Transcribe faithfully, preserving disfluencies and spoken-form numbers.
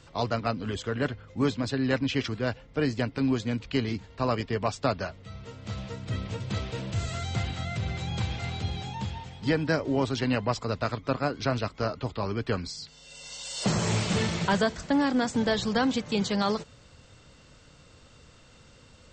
Алданған үлескерлер өз мәселелерін шешуді президенттің өзінен тікелей талап ете бастады. Енді осы және басқа да тақырыптарға жан-жақты тоқталып өтеміз. Азаттықтың арнасында жылдам жеткен жаңалық